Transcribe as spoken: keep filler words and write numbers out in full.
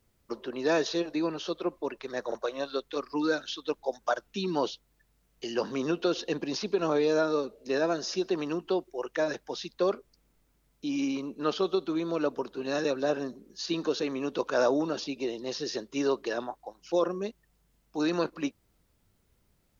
oportunidad ayer, digo nosotros porque me acompañó el doctor Ruda, nosotros compartimos los minutos, en principio nos había dado, le daban siete minutos por cada expositor, y nosotros tuvimos la oportunidad de hablar en cinco o seis minutos cada uno, así que en ese sentido quedamos conformes, pudimos explicar